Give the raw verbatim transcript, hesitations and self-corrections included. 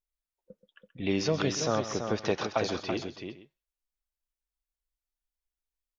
Les engrais simples peuvent être azotés.